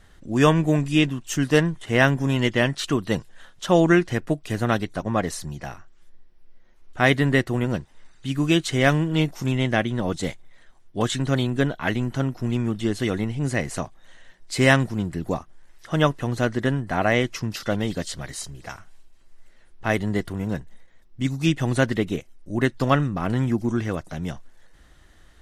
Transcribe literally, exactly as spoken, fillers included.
오염 공기에 노출된 대양군인에 대한 치료 등 처우를 대폭 개선하겠다고 말했습니다. 바이든 대통령은 미국의 재향의 군인의 날인 어제 워싱턴 인근 알링턴 국립묘지에서 열린 행사에서 재향 군인들과 현역 병사들은 나라에 준출하며 이같이 말했습니다. 바이든 대통령은 미국이 병사들에게 오랫동안 많은 요구를 해왔다며